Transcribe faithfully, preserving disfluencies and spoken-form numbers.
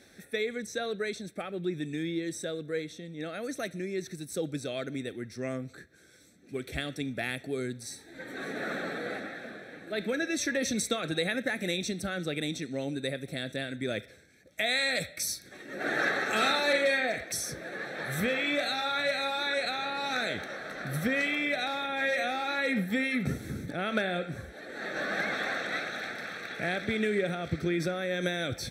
Favorite celebration is probably the New Year's celebration. You know, I always like New Year's because it's so bizarre to me that we're drunk, we're counting backwards. Like, when did this tradition start? Did they have it back in ancient times, like in ancient Rome? Did they have the countdown and be like, X, I X, V I I I, V I I V. I'm out. Happy New Year, Hippocles. I am out.